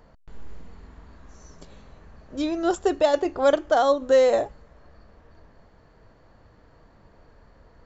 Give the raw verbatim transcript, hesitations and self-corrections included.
девяносто пятый квартал d